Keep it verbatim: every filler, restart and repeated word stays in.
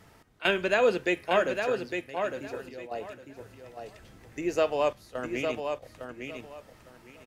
I mean, but that was a big part. I mean, of that was a big part of these. Are feel like these are feel like these level ups are meaning. Level ups are meaning.